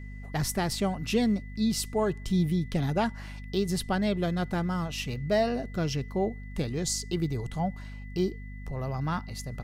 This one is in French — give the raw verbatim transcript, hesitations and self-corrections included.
La station Gin eSport T V Canada est disponible notamment chez Bell, Cogeco, TELUS et Vidéotron et pour le moment, et c'est important,